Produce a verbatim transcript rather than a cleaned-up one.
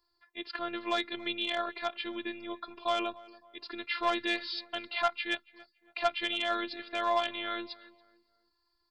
It's kind of like a mini error catcher within your compiler. It's going to try this and catch it, catch any errors if there are any errors.